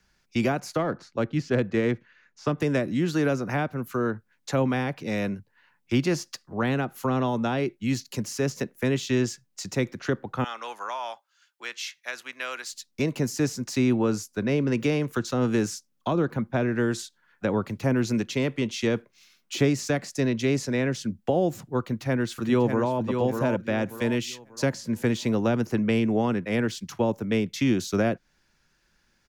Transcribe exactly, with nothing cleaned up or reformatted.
he got starts. Like you said, Dave, something that usually doesn't happen for Tomac, and he just ran up front all night, used consistent finishes to take the Triple Crown overall, which, as we noticed, inconsistency was the name of the game for some of his other competitors that were contenders in the championship. Chase Sexton and Jason Anderson both were contenders for the contenders overall, for the but overall, both had a bad overall, finish. Sexton finishing eleventh in main one and Anderson twelfth in main two. So that